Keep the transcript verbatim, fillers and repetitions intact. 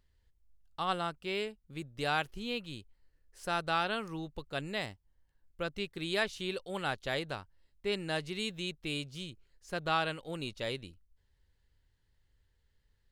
हालांके विद्यार्थियें गी सधारण रूप कन्नै प्रतिक्रियाशील होना चाहिदा ते नजरी दी तेजी सधारण होनी चाहिदी।